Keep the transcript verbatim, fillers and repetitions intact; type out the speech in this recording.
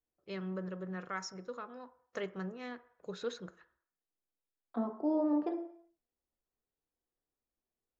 yang bener-bener ras gitu, kamu treatmentnya khusus nggak? Aku mungkin